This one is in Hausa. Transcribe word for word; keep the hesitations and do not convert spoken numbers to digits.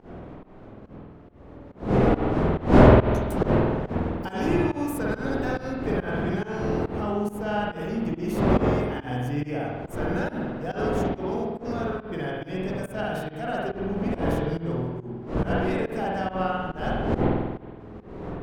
Aliyu sanannen fina-finan Hausa da Ingilishi ne a Najeriya, sannan ya zama shugaban hukumar fina-finai ta ƙasa a shekara ta dubu biyu da ashirin da hudu. Rabi'u Kadawa